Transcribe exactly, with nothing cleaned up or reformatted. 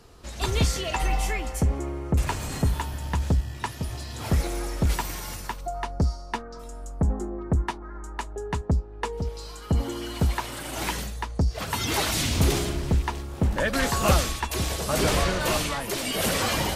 Initiate retreat. Every cloud has a silver light.